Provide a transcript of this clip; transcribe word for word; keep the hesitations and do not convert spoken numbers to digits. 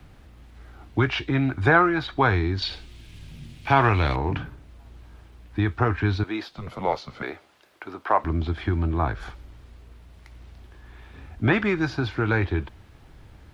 which in various ways paralleled the approaches of Eastern philosophy to the problems of human life. Maybe this is related